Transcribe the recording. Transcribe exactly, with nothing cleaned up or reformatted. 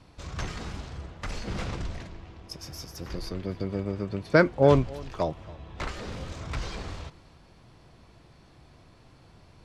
Spam und drauf.